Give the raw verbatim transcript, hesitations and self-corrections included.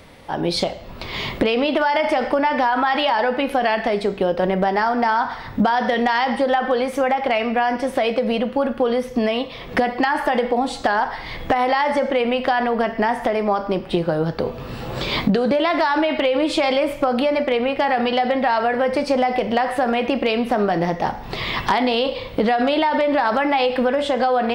પામી છે। પ્રેમી દ્વારા ચક્કુના ઘા મારી આરોપી ફરાર થઈ ચૂક્યો હતો અને બનાવના બાદ નાયબ જિલ્લા પોલીસ વડા ક્રાઇમ બ્રાન્ચ સહિત વીરપુર પોલીસની ઘટના સ્થળે પહોંચતા પહેલા જ પ્રેમિકાનું ઘટના સ્થળે મોત નીપજી ગયું હતું। દુધેલા ગામે પ્રેમી શૈલેષ પગી અને પ્રેમિકા રમીલાબેન રાવળ વચ્ચે છેલ્લા કેટલાક સમયથી પ્રેમ સંબંધ હતા અને રમીલાબેન રાવળના એક વર્ષ અગાઉ